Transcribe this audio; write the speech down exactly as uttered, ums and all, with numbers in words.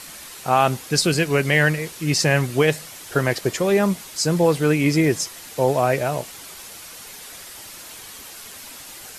Um, this was it with Mayor and Eason with Permex Petroleum. Symbol is really easy. It's O I L.